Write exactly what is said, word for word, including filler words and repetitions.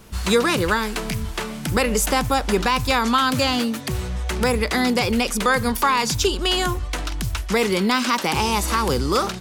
You're ready, right? Ready to step up your backyard mom game? Ready to earn that next burger and fries cheat meal? Ready to not have to ask how it looked?